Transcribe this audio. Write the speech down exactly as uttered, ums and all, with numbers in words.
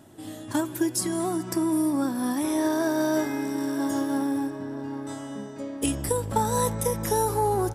अब जो तू आया, एक बात कहूँ